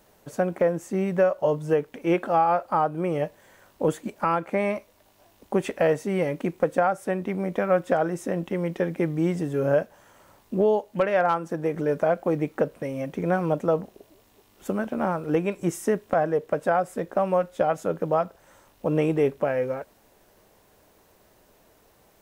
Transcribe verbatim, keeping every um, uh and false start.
Person can see the object, एक आदमी है उसकी आँखें कुछ ऐसी हैं कि पचास सेंटीमीटर और चालीस सेंटीमीटर के बीच जो है वो बड़े आराम से देख लेता है, कोई दिक्कत नहीं है, ठीक ना, मतलब समझ रहे ना। लेकिन इससे पहले पचास से कम और चार सौ के बाद वो नहीं देख पाएगा।